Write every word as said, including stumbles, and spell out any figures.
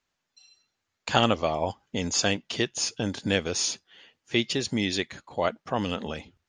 Carnival in Saint Kitts and Nevis features music quite prominently.